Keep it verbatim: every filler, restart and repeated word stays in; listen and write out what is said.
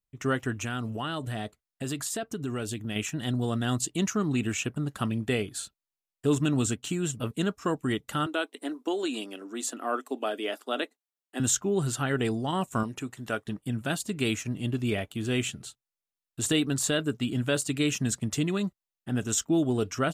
Director John Wildhack has accepted the resignation and will announce interim leadership in the coming days. Hillsman was accused of inappropriate conduct and bullying in a recent article by The Athletic, and the school has hired a law firm to conduct an investigation into the accusations. The statement said that the investigation is continuing and that the school will address